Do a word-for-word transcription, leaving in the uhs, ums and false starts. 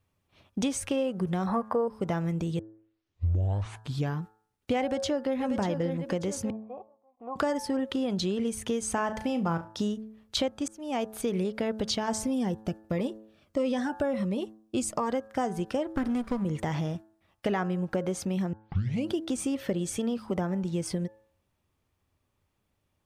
جس کے گناہوں کو خداوند معاف کیا۔ پیارے بچوں، اگر ہم بائبل مقدس میں لوکا رسول کی انجیل اس کے ساتویں باب کی چھتیسویں آیت سے لے کر پچاسویں آیت تک پڑھیں تو یہاں پر ہمیں اس عورت کا ذکر پڑھنے کو ملتا ہے۔ کلام مقدس میں ہم دیکھتے ہیں کہ کسی فریسی نے خداوند یسوع